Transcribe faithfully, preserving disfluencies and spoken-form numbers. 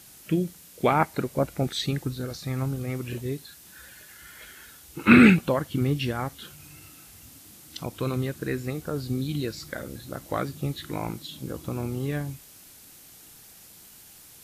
quatro, quatro ponto cinco de zero a cem, não me lembro direito. Torque imediato. Autonomia trezentas milhas, cara. Isso dá quase quinhentos quilômetros de autonomia.